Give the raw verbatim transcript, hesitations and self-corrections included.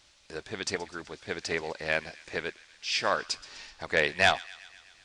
the pivot table group with pivot table and pivot chart. Okay, now